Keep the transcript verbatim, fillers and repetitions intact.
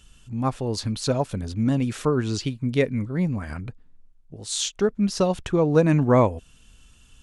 muffles himself in as many furs as he can get in Greenland, will strip himself to a linen robe,